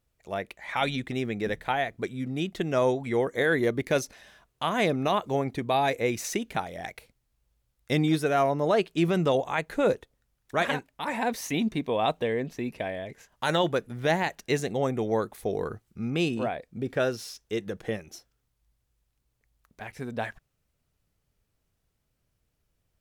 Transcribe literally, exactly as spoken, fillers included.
like how you can even get a kayak, but you need to know your area, because I am not going to buy a sea kayak and use it out on the lake, even though I could, right? I, and I have seen people out there in sea kayaks. I know, but that isn't going to work for me, right? Because it depends. Back to the diaper.